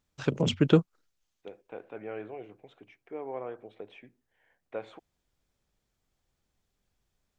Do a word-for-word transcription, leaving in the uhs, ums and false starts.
réponse plutôt. T'as, t'as- t'as bien raison et je pense que tu peux avoir la réponse là-dessus. T'as soit